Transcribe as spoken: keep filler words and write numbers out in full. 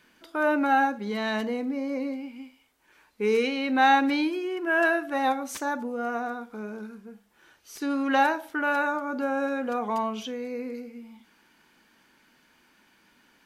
Ma bien-aimée, et mamie me verse à boire sous la fleur de l'oranger.